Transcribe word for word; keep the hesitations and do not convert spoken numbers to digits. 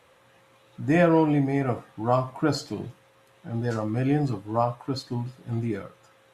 They are only made of rock crystal, and there are millions of rock crystals in the earth.